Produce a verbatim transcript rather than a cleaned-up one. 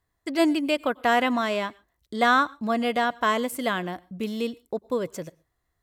പ്രസിഡന്റിന്റെ കൊട്ടാരമായ ലാ മൊനെഡ പാലസിലാണ് ബില്ലിൽ ഒപ്പുവച്ചത്.